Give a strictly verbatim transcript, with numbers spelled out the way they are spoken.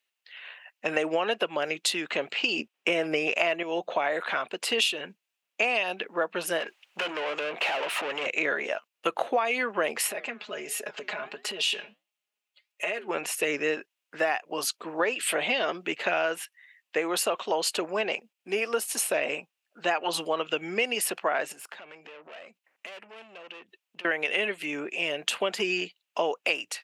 And they wanted the money to compete in the annual choir competition and represent the Northern California area. The choir ranked second place at the competition. Edwin stated that was great for him because they were so close to winning. Needless to say, that was one of the many surprises coming their way. Edwin noted during an interview in twenty oh eight